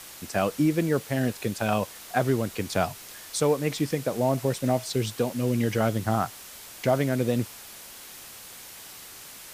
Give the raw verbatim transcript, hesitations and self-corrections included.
can tell. Even your parents can tell. Everyone can tell. So what makes you think that law enforcement officers don't know when you're driving high? Driving under the influence